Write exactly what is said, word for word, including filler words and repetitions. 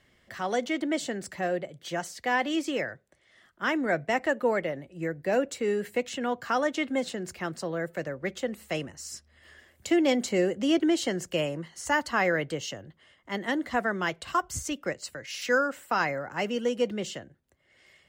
College admissions code just got easier. I'm Rebecca Gordon, your go-to fictional college admissions counselor for the rich and famous. Tune into The Admissions Game, Satire Edition, and uncover my top secrets for surefire Ivy League admission.